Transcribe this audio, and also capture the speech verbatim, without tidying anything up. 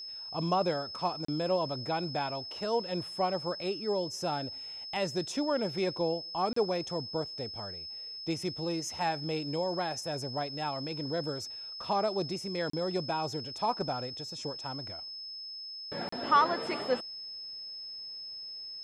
A mother caught in the middle of a gun battle killed in front of her eight-year-old son as the two were in a vehicle on their way to a birthday party. D C police have made no arrests as of right now. Our Megan Rivers caught up with D C Mayor Muriel Bowser to talk about it just a short time ago. Politics